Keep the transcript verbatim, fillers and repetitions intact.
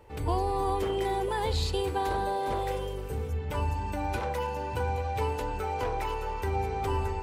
ओम नमः शिवाय।